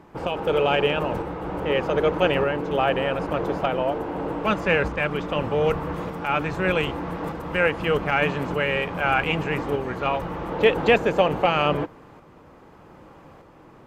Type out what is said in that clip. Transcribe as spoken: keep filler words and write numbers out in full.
Softer to lie down on. Yeah, so they've got plenty of room to lie down as much as they like. Once they're established on board, uh, there's really very few occasions where uh, injuries will result. J just as on farm,